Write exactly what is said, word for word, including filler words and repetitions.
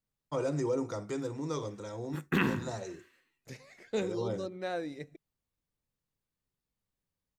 Hablando igual un campeón del mundo contra un don nadie. Pero Un bueno, don nadie.